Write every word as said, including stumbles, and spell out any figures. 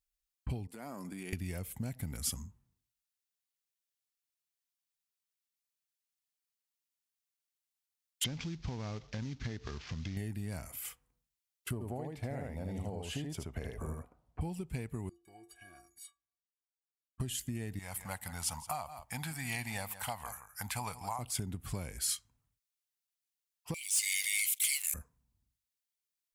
Pull down the A D F mechanism. Gently pull out any paper from the A D F. To avoid tearing any whole sheets of paper, pull the paper with both hands. Push the A D F mechanism up into the A D F cover until it locks into place. Close the A D F cover.